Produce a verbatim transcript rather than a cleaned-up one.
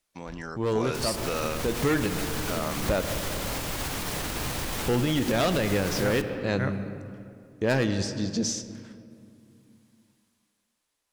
when you're will lift up the that burden um, that holding you down, I guess, right? And yeah, yeah you just you just